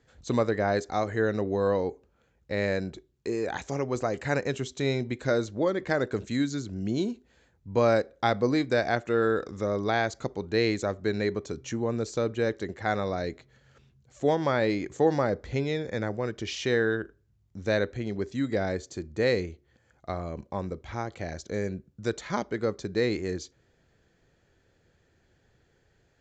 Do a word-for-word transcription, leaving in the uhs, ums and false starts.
some other guys out here in the world. And it, I thought it was like kind of interesting because one, it kind of confuses me, but I believe that after the last couple days, I've been able to chew on the subject and kind of like form my, form my opinion. And I wanted to share that opinion with you guys today um, on the podcast. And the topic of today is